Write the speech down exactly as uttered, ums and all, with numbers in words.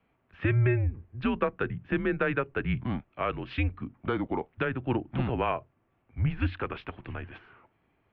洗面所だったり洗面台だったり、うん、あのシンク台所台所とかは、うん、水しか出したことないです。